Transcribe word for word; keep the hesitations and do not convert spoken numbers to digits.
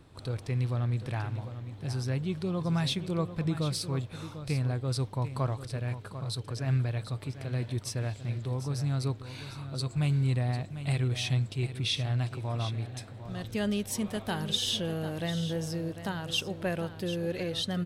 történni valami dráma. Ez az egyik dolog, a másik dolog pedig az, hogy tényleg azok a karakterek, azok az emberek, akikkel együtt szeretnénk dolgozni, azok, azok mennyire erősen képviselnek valamit. Mert Jani szinte társ rendező, társ operatőr, és nem